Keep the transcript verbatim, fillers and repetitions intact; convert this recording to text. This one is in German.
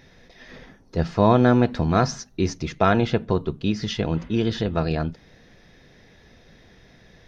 Der Vorname Tomás ist die spanische, portugiesische und irische Variante.